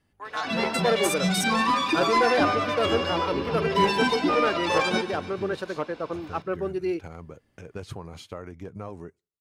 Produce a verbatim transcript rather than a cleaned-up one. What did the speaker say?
That's when I started getting over it.